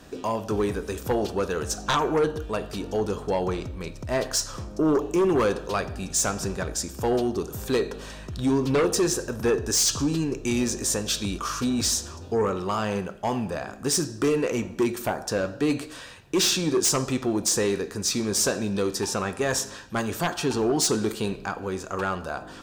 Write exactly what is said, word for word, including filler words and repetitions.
of the way that they fold, whether it's outward like the older Huawei Mate X or inward like the Samsung Galaxy Fold or the Flip, you'll notice that the screen is essentially a crease or a line on there. This has been a big factor, a big issue that some people would say that consumers certainly notice, and I guess manufacturers are also looking at ways around that.